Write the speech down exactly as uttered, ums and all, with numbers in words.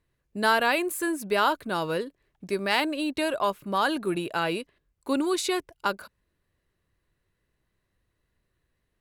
ناراین سٕنٛز بیٛاکھ novel the main eater of Malgudi آیہ کُنوُہ شیتھ اکہأ۔